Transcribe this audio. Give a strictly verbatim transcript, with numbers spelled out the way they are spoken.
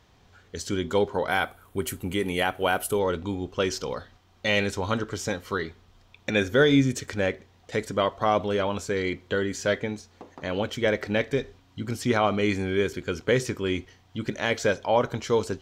It's through the GoPro app, which you can get in the Apple App Store or the Google Play Store. And it's one hundred percent free. And it's very easy to connect. It takes about probably, I want to say thirty seconds. And once you got it connected, you can see how amazing it is, because basically you can access all the controls that